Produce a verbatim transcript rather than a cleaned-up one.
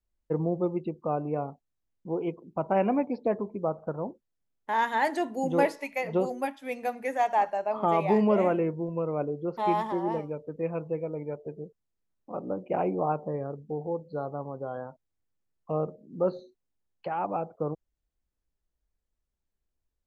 फिर मुंह पे भी चिपका लिया। वो एक पता है ना मैं किस टैटू की बात कर रहा हूँ? हाँ हाँ, जो जो बूमर स्टिकर, जो बूमर च्युइंगम के साथ आता था, मुझे हाँ याद बूमर है। वाले, बूमर वाले जो स्किन हाँ पे भी लग हाँ। जाते थे, हर जगह लग जाते थे। मतलब क्या ही बात है यार, बहुत ज्यादा मजा आया। और बस क्या बात करूं।